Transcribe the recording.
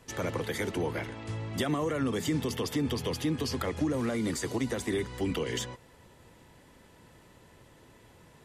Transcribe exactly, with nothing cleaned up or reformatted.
para proteger tu hogar. Llama ahora al novecientos, doscientos, doscientos o calcula online en securitas direct punto es.